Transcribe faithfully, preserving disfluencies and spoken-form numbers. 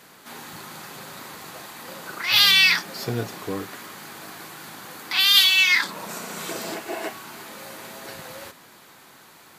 Send it to Clark.